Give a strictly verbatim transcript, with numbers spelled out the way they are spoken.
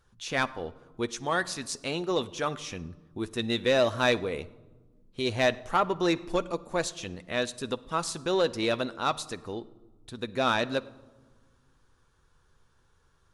Chapel, which marks its angle of junction with the Nivelles Highway. He had probably put a question as to the possibility of an obstacle to the guide.